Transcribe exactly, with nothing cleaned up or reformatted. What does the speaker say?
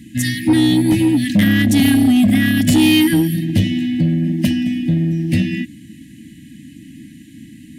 Don't know what I'd do without you.